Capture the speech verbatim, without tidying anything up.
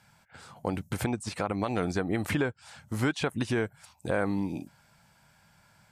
und befindet sich gerade im Wandel. Und Sie haben eben viele wirtschaftliche ähm,